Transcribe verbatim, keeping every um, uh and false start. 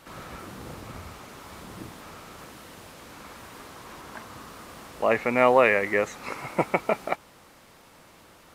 Life in L A, I guess.